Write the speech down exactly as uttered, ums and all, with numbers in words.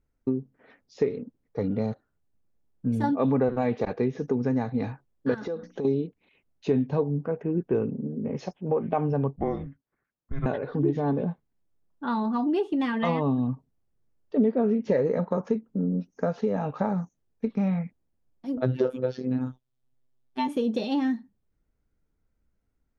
Xịn, cảnh đẹp. Ừm, Sơn ở một đợt này chả thấy Sơn Tùng ra nhạc nhỉ? Đợt à, trước thấy truyền thông các thứ tưởng lại sắp một năm ra một album, giờ lại không thấy ra nữa. ờ, không biết khi nào Ờ, ra. thế mấy ca sĩ trẻ thì em có thích ừ, ca sĩ nào khác không? Thích nghe ấn tượng ca sĩ nào? Ca sĩ trẻ ha.